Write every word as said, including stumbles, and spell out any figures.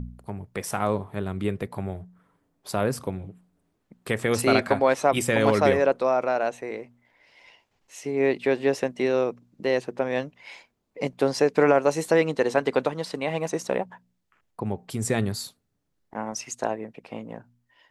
como pesado el ambiente, como, ¿sabes? Como, qué feo estar Sí, acá. como esa, Y se como esa devolvió. vibra toda rara, sí. Sí, yo, yo he sentido de eso también. Entonces, pero la verdad sí está bien interesante. ¿Cuántos años tenías en esa historia? Como quince años. Ah, sí estaba bien pequeño.